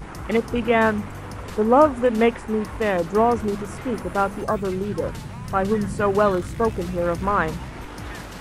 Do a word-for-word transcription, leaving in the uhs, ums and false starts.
And it began, "The love that makes me fair draws me to speak about the other leader, by whom so well is spoken here of mine.